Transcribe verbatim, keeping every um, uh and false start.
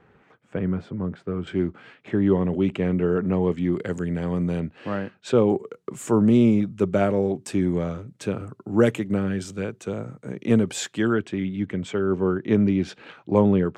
famous amongst those who hear you on a weekend or know of you every now and then. Right. So for me, the battle to uh, to recognize that uh, in obscurity you can serve, or in these lonelier